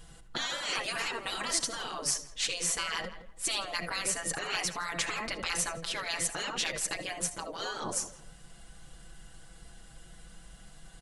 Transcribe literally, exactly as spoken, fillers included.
Ah, you have noticed those, she said, seeing that Grace's eyes were attracted by some curious objects against the walls.